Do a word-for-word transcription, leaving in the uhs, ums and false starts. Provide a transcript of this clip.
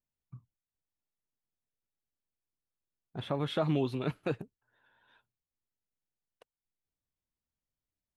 Achava charmoso, né?